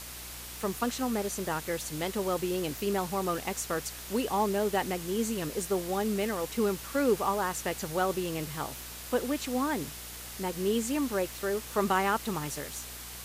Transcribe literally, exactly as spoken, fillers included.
From functional medicine doctors to mental well-being and female hormone experts, we all know that magnesium is the one mineral to improve all aspects of well-being and health. But which one? Magnesium Breakthrough from Bioptimizers.